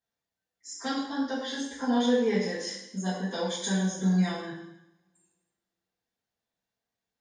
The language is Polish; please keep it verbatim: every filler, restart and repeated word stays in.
"Skąd pan to wszystko może wiedzieć?" zapytał szczerze zdumiony.